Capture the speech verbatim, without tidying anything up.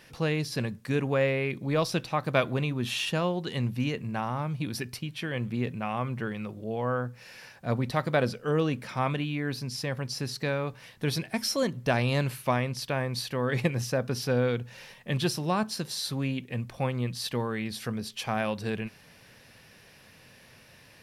place in a good way. We also talk about when he was shelled in Vietnam. He was a teacher in Vietnam during the war. Uh, we talk about his early comedy years in San Francisco. There's an excellent Dianne Feinstein story in this episode, and just lots of sweet and poignant stories from his childhood. And